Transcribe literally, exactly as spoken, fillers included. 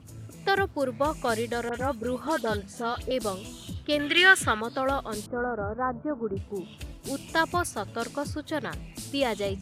ଉତ୍ତର ପୂର୍ବ କରିଡରର ବୃହଦ୍ ଅଂଶ ଏବଂ କେନ୍ଦ୍ରୀୟ ସମତଳ ଅଞ୍ଚଳର ରାଜ୍ୟଗୁଡ଼ିକୁ ଉତ୍ତାପ ସତର୍କ ସୂଚନା ଦିଆଯାଇଛି।